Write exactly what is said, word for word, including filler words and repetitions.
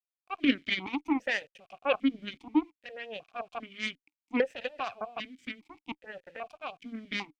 Phát biểu từ Mỹ chia sẻ, Chủ tịch Hội Viên Người Thu Hút năm hai nghìn không trăm hai mươi hai, với sự lãnh đạo nóng bánh phiếu thuốc kịp thời và đeo các bản chú ý điều.